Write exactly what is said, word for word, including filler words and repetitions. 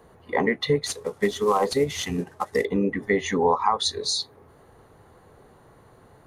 He undertakes a visualization of the individual houses.